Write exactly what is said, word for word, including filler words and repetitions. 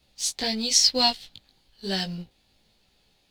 Stanisław Lem.